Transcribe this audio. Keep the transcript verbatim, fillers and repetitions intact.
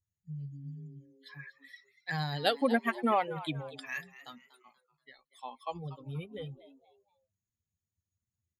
อืม ค่ะ อ่า แล้วคุณน่ะพักนอนกี่โมงคะ? ตอน ขอ เดี๋ยวขอข้อมูลตรงนี้นิดหนึ่ง